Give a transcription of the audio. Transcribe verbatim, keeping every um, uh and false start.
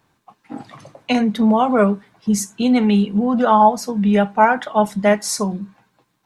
And tomorrow his enemy would also be a part of that soul.